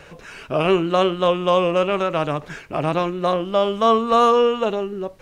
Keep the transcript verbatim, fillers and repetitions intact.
la la la la la la la la la la la la la la